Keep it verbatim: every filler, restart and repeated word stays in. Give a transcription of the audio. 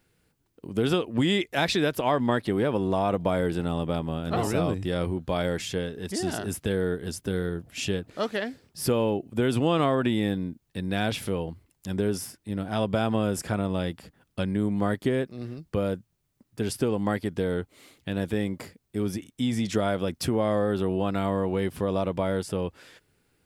There's a we actually that's our market. We have a lot of buyers in Alabama and oh, the really? South, yeah, who buy our shit. It's yeah. just it's their it's their shit. Okay. So there's one already in, in Nashville, and there's you know Alabama is kind of like a new market, mm-hmm. but there's still a market there, and I think it was an easy drive, like two hours or one hour away for a lot of buyers. So